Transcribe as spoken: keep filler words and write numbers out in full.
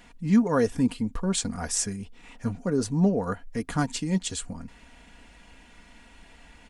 You are a thinking person, I see, and what is more, a conscientious one.